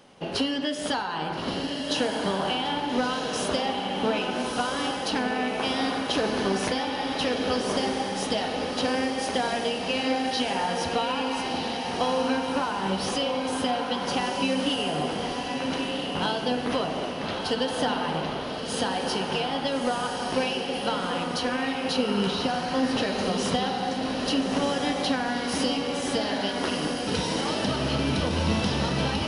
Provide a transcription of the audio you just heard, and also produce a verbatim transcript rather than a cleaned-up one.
To the side, triple and rock step, great fine turn and triple step, triple step, step, turn, start again, jazz box, over five, six, seven, tap your heel, other foot to the side, side together, rock, great fine, turn, two shuffles, triple step, two quarter turn, six, seven, eight.